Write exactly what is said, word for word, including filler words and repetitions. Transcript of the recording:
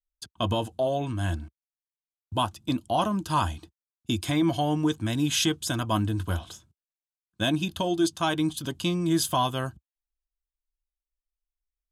above all men. But in autumn tide he came home with many ships and abundant wealth. Then he told his tidings to the king his father,